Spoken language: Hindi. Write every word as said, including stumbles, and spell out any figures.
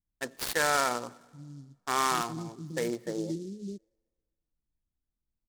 अच्छा। हाँ, हाँ, सही, सही है।